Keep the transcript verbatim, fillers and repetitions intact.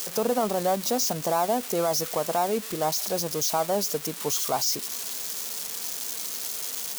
La torre del rellotge, centrada, té base quadrada i pilastres adossades de tipus clàssic.